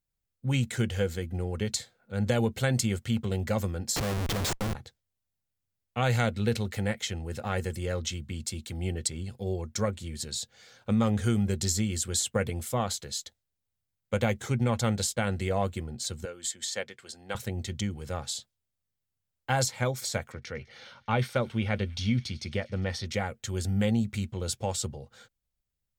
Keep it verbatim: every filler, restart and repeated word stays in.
We could have ignored it, and there were plenty of people in government saying just that. I had little connection with either the L G B T community or drug users, among whom the disease was spreading fastest. But I could not understand the arguments of those who said it was nothing to do with us. As Health Secretary, I felt we had a duty to get the message out to as many people as possible,